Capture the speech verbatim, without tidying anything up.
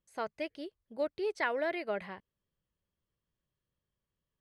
ସତେକି ଗୋଟିଏ ଚାଉଳରେ ଗଢ଼ା ।